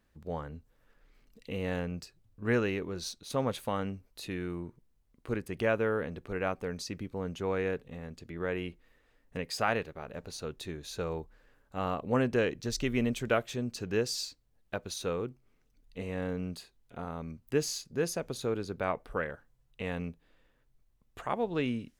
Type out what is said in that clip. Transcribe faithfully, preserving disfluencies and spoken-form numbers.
one. And really, it was so much fun to put it together and to put it out there and see people enjoy it and to be ready and excited about episode two. So I uh, wanted to just give you an introduction to this episode. And um, this this episode is about prayer. And probably